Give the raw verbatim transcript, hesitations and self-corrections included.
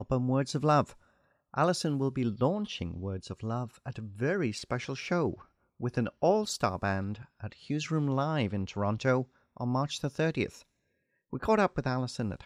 on Words of Love. Alison will be launching Words of Love at a very special show with an all-star band at Hughes Room Live in Toronto on March the thirtieth. We caught up with Alison at